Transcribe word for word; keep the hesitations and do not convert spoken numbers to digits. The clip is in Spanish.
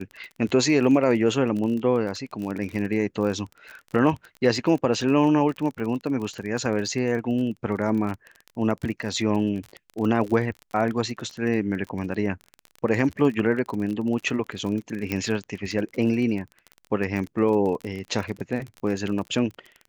Entonces sí, es lo maravilloso del mundo, eh, así como de la ingeniería y todo eso. Pero no, y así como para hacerle una última pregunta, me gustaría saber si hay algún programa, una aplicación, una web, algo así que usted me recomendaría. Por ejemplo, yo le recomiendo mucho lo que son inteligencia artificial en línea. Por ejemplo, eh, ChatGPT puede ser una opción.